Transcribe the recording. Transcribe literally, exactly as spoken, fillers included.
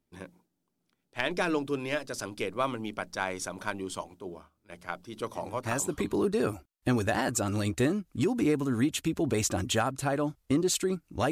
นะแผนการลงทุนนี้จะสังเกตว่ามันมีปัจจัยสำคัญอยู่สองตัวนะครับที่เจ้าของเขาทำ That's the people who do. And with ads on LinkedIn, you'll be able to reach people based on job title, industry, like